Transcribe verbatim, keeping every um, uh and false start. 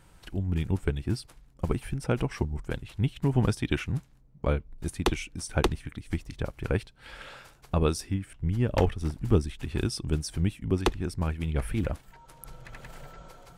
unbedingt notwendig ist. Aber ich finde es halt doch schon notwendig. Nicht nur vom Ästhetischen, weil ästhetisch ist halt nicht wirklich wichtig, da habt ihr recht. Aber es hilft mir auch, dass es übersichtlicher ist. Und wenn es für mich übersichtlicher ist, mache ich weniger Fehler.